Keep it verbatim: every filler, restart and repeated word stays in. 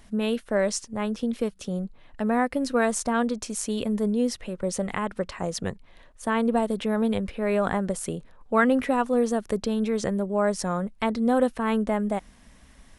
May first, nineteen fifteen, Americans were astounded to see in the newspapers an advertisement, signed by the German Imperial Embassy, warning travelers of the dangers in the war zone and notifying them that